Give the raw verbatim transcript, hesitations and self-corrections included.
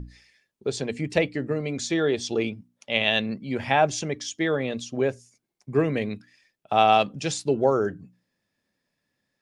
Listen, if you take your grooming seriously and you have some experience with grooming, uh, just the word